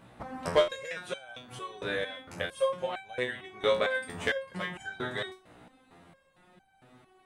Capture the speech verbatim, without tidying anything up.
But the heads up so that at some point later you can go back and check to make sure they're good.